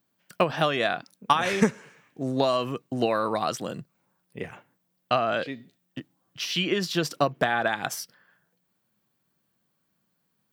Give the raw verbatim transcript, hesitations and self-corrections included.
Oh, hell yeah. I love Laura Roslin. Yeah. Uh, she, she is just a badass.